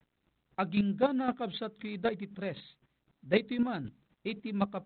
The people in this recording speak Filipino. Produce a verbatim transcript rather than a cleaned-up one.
Aging gana kabsat ko ida iti tres. Daytoy man, iti makap